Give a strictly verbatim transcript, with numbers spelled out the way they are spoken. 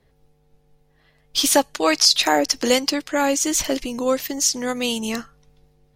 He supports charitable enterprises helping orphans in Romania.